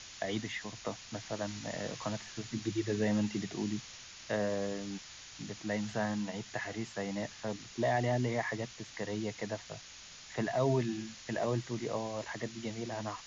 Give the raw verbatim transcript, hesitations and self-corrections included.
أعيد الشرطة مثلا، آه، قناة السويس الجديدة زي ما انتي بتقولي. آه، بتلاقي مثلا عيد تحرير سيناء، فبتلاقي عليها اللي هي حاجات تذكارية كده. ففي الأول في الأول تقولي اه الحاجات دي جميلة، أنا